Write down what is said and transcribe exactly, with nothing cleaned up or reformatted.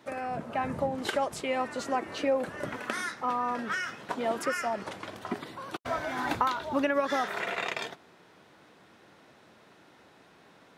Uh, game calling the shots here, just like chill. Um, yeah, let's get started. Uh, we're gonna rock off.